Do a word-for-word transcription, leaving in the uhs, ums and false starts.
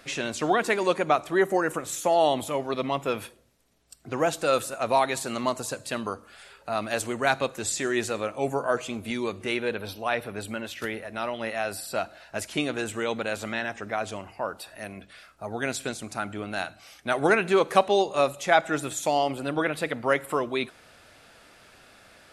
And so we're going to take a look at about three or four different Psalms over the month of, the rest of, of August and the month of September, um, as we wrap up this series of an overarching view of David, of his life, of his ministry, not only as uh, as king of Israel, but as a man after God's own heart. And uh, we're going to spend some time doing that. Now, we're going to do a couple of chapters of Psalms, and then we're going to take a break for a week.